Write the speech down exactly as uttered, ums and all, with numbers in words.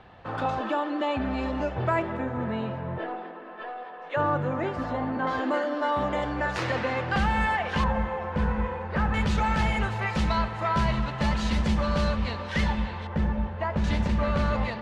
Call your name, you look right through me. You're the reason I'm alone and masturbate. Hey, I've been trying to fix my pride, but that shit's broken. That shit's broken.